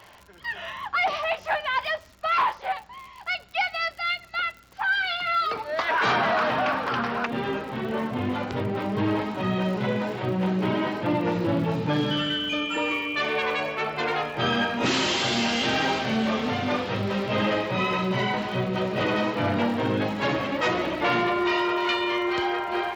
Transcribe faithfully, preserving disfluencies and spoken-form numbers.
I hate you, and I despise you! And give me back my